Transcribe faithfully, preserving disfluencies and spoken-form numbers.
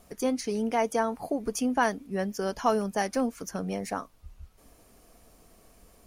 坚持应该将互不侵犯原则套用在政府层面上。